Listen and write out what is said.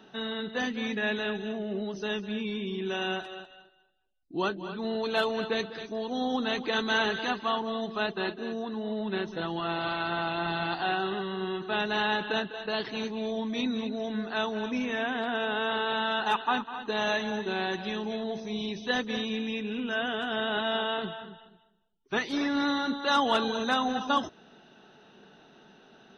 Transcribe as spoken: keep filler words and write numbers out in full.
تجد له سبيلا ودوا لو تكفرون كما كفروا فتكونون سواء فلا تتخذوا منهم أولياء حتى يهاجروا في سبيل الله فإن تولوا فخذوا